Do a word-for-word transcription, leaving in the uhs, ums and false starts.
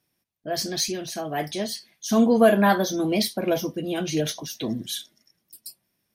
Les nacions salvatges són governades només per les opinions i els costums.